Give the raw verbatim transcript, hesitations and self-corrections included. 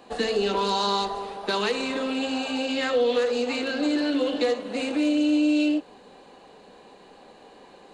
سيرا فويل يومئذ للمكذبين